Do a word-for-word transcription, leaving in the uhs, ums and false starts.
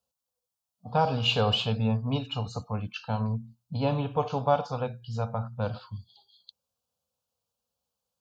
Otarli się o siebie, milczał za policzkami i Emil poczuł bardzo lekki zapach perfum.